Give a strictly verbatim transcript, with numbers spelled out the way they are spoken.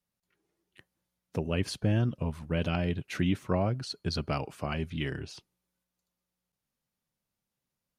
The lifespan of red-eyed tree frogs is about five years.